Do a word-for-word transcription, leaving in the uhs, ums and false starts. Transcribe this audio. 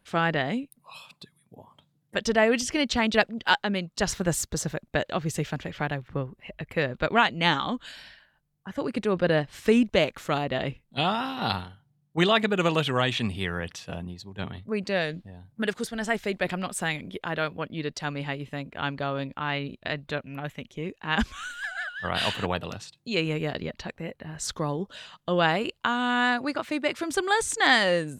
Friday. Oh, do we what? But today we're just going to change it up. I mean, just for this specific bit. Obviously, Fun Fact Friday will occur. But right now, I thought we could do a bit of Feedback Friday. Ah. We like a bit of alliteration here at uh, Newsable, don't we? We do. Yeah. But of course, when I say feedback, I'm not saying I don't want you to tell me how you think I'm going. I, I don't know. Thank you. Um, All right, I'll put away the list. Yeah, yeah, yeah, yeah. Tuck that uh, scroll away. Uh, we got feedback from some listeners.